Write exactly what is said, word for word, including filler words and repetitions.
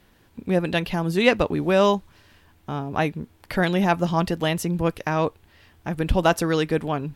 We haven't done Kalamazoo yet, but we will. Um, I currently have the Haunted Lansing book out. I've been told that's a really good one.